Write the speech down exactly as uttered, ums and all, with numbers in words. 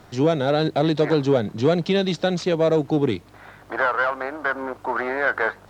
Joan, ara, ara li toca al Joan. Joan, quina distància vareu cobrir? Mira, realment vam cobrir aquest